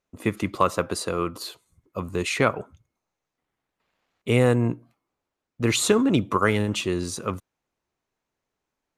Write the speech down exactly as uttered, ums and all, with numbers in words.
fifty plus episodes of this show. And there's so many branches of